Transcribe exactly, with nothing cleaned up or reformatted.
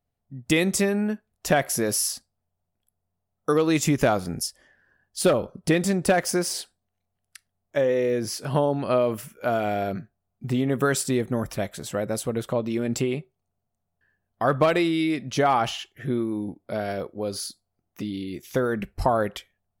Denton, Texas, early two thousands. So Denton, Texas is home of uh, the University of North Texas, right? That's what it's called, the U N T. Our buddy Josh, who uh, was the third part